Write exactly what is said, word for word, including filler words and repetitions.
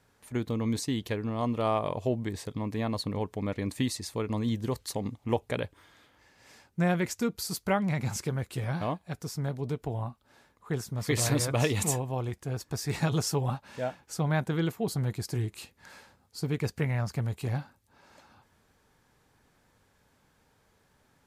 Förutom då musik, har du några andra hobbys eller någonting annat som du håller på med rent fysiskt? Var det någon idrott som lockade? När jag växte upp så sprang jag ganska mycket. Ja. Eftersom jag bodde på Skilsmässoberget och var lite speciell så. Ja. Så om jag inte ville få så mycket stryk så fick jag springa ganska mycket.